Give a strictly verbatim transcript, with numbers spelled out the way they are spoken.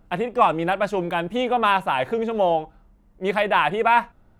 อาทิตย์ก่อนมีนัดประชุมกันพี่ก็มาสายครึ่งชั่วโมงมีใครด่าพี่ปะ